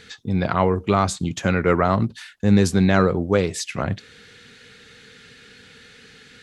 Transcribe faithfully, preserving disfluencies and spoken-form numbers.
in the hourglass and you turn it around. And then there's the narrow waist, right?